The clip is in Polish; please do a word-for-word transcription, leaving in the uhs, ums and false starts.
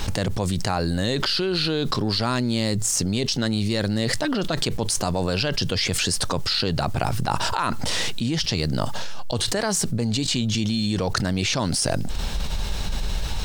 terpowitalny, krzyżyk, różaniec, miecz na niewiernych, także takie podstawowe rzeczy, to się wszystko przyda, prawda? A, i jeszcze jedno. Od teraz będziecie dzielili rok na miesiące.